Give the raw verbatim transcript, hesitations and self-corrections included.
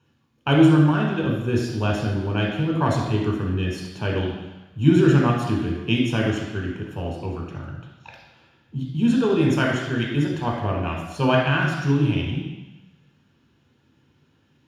I was reminded of this lesson when I came across a paper from NIST titled Users Are Not Stupid, Eight Cybersecurity Pitfalls Overturned. Usability in cybersecurity isn't talked about enough, so I asked Julie Haney,